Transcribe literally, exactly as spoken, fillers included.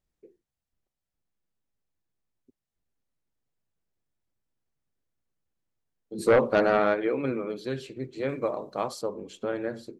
بالظبط، انا اليوم اللي ما بنزلش فيه الجيم بقى متعصب ومش طايق نفسي